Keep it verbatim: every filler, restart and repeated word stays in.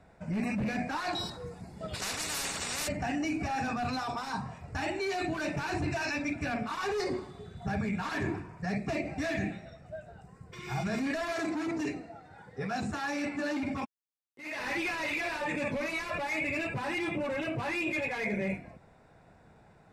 இது கேட்டால் தண்ணிக்காக வரலாமா? தண்ணியை கூட காசுக்காக விற்கிற நாடு தமிழ்நாடு. கேடு. அவரிட ஒரு கூத்து விவசாயத்தில் இப்ப அதிகாரிகள் அதுக்கு துணையா பயந்துக்கிட்டு பதவி போடணும், பதவிக்கு கிடைக்குது.